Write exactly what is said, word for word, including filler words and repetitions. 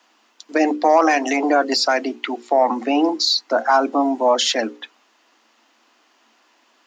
When Paul and Linda decided to form Wings, the album was shelved.